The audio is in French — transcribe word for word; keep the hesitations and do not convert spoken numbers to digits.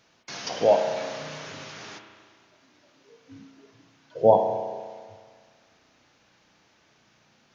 trois, trois,